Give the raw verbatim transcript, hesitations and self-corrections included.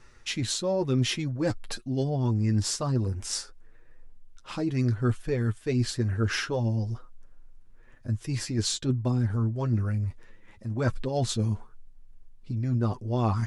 she saw them, she wept long in silence, hiding her fair face in her shawl. And Theseus stood by her wondering, and wept also, he knew not why.